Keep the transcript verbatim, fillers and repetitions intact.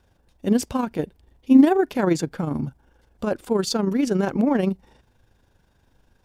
In his pocket, he never carries a comb, but for some reason that morning